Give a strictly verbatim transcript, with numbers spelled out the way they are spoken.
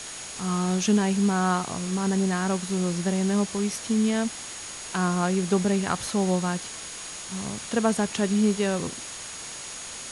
Žena ich má, má na ne nárok z, z verejného poistenia a je dobre ich absolvovať. Treba začať hneď